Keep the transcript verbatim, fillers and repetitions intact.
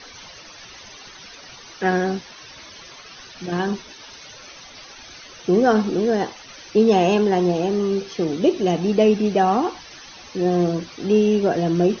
À, vâng, đúng rồi, đúng rồi ạ. Như nhà em là nhà em chủ đích là đi đây đi đó, đi gọi là mấy